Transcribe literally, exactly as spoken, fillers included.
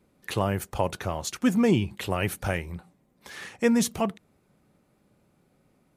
Clive Podcast with me, Clive Payne. In this podcast,